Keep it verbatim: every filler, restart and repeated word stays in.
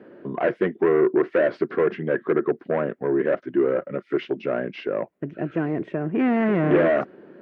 I think we're we're fast approaching that critical point where we have to do a, an official giant show. A, a giant show. Yeah, yeah. Yeah.